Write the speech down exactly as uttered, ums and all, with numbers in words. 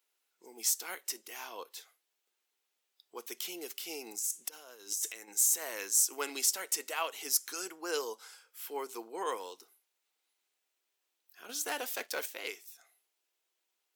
when we start to doubt what the King of Kings does and says, when we start to doubt his goodwill for the world, how does that affect our faith?